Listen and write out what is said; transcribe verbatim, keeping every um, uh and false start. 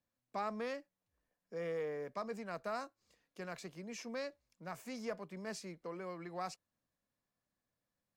πάμε, ε, πάμε δυνατά και να ξεκινήσουμε να φύγει από τη μέση, το λέω λίγο άσχημα.